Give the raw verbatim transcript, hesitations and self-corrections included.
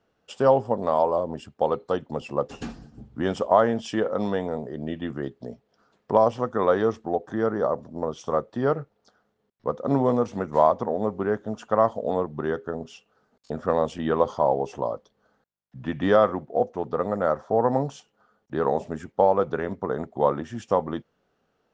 Stel van Nala munisipaliteit misluk weens A N C-inmenging en nie die wet nie. Plaaslike leiers blokkeer die administrateur wat inwoners met wateronderbrekings, kragonderbrekings en finansiële chaos laat. Die D A roep op tot dringende hervormings deur ons munisipale drempel en koalisiestabiliteit